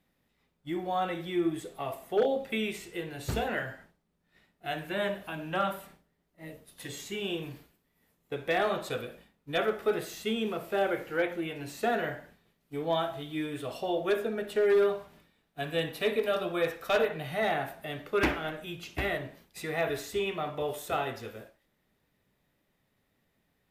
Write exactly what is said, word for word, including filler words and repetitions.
you want to use a full piece in the center and then enough to seam the balance of it. Never put a seam of fabric directly in the center. You want to use a whole width of material and then take another width, cut it in half, and put it on each end so you have a seam on both sides of it.